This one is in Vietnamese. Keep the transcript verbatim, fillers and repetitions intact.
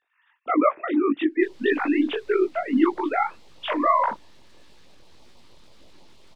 đảm bảo ảnh hưởng trực tiếp đến an ninh trật tự tại nhiều quốc gia, trong đó